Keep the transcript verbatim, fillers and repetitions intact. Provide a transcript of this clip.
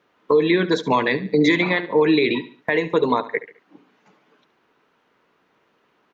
earlier this morning, injuring an old lady heading for the market.